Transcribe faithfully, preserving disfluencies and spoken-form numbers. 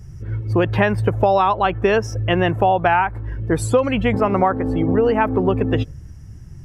So it tends to fall out like this and then fall back. There's so many jigs on the market, so you really have to look at the